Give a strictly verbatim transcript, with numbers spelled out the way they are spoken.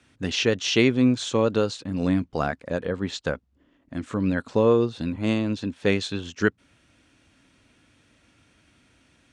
They shed shavings, sawdust, and lampblack at every step, and from their clothes and hands and faces dripped